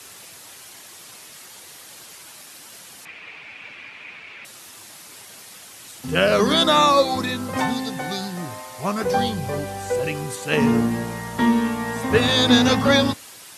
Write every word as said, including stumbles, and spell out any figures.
Staring out into the blue on a dreamboat setting sail, spinning a grim